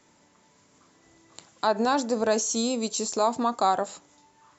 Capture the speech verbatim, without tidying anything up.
однажды в россии вячеслав макаров